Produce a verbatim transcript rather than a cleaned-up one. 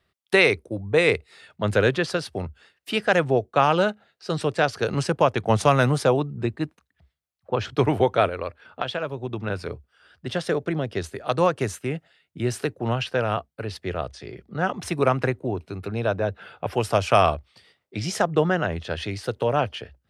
T, cu B, mă înțelegeți să spun? Fiecare vocală să însoțească, nu se poate, consoanele nu se aud decât cu ajutorul vocalelor. Așa le-a făcut Dumnezeu. Deci asta e o primă chestie. A doua chestie este cunoașterea respirației. Noi, am, sigur, am trecut, întâlnirea de a, a fost așa, există abdomen aici și există torace.